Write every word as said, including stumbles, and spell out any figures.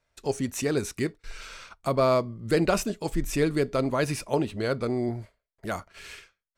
Offizielles gibt. Aber wenn das nicht offiziell wird, dann weiß ich es auch nicht mehr. Dann, ja,